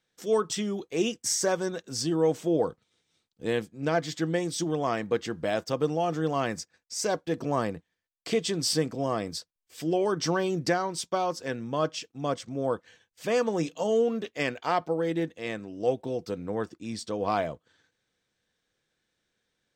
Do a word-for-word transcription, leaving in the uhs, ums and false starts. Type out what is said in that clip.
four two eight seven zero four. If not just your main sewer line, but your bathtub and laundry lines, septic line, kitchen sink lines, floor drain downspouts, and much, much more. Family owned and operated and local to Northeast Ohio.